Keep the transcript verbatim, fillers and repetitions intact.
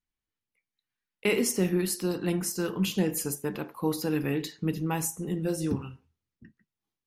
Er ist der höchste, längste und schnellste Stand-up-Coaster der Welt mit den meisten Inversionen.